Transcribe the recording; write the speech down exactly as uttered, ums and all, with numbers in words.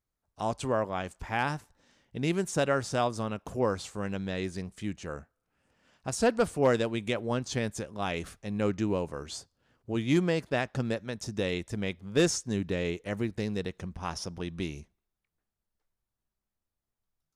alter our life path, and even set ourselves on a course for an amazing future. I said before that we get one chance at life and no do-overs. Will you make that commitment today to make this new day everything that it can possibly be?